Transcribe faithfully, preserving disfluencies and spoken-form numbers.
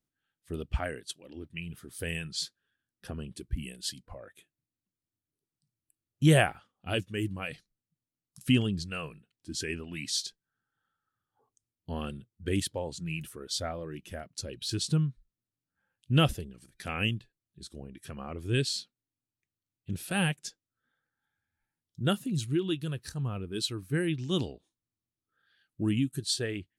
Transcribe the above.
for the Pirates? What'll it mean for fans coming to P N C Park? Yeah, I've made my feelings known, to say the least, on baseball's need for a salary cap type system. Nothing of the kind is going to come out of this. In fact, nothing's really going to come out of this, or very little, where you could say,